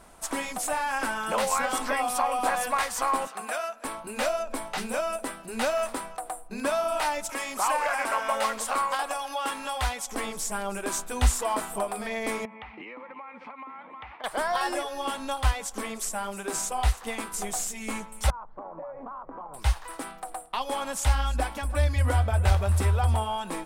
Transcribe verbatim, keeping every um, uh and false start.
Scream sound. No ice cream sound, that's my sound. No, no, no, no, no ice cream sound. Oh, the number one sound. I don't want no ice cream sound, it is too soft for me. Yeah, with the man for man. I don't want no ice cream sound, it is soft, can't you see? I want a sound that can play me rubber dub until I'm on it.